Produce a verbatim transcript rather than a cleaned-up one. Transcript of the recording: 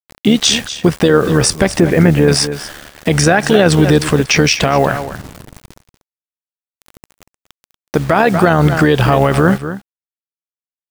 each with their respective images, exactly as we did for the church tower. The background grid, however,